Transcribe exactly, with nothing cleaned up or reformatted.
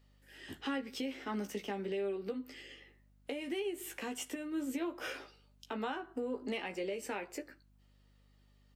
Halbuki anlatırken bile yoruldum. Evdeyiz, kaçtığımız yok. Ama bu ne aceleyse artık.